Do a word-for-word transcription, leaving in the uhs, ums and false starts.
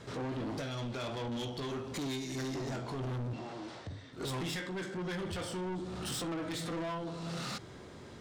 Tam dával motorky, jako... Spíš jakoby v průběhu času, co jsem registroval,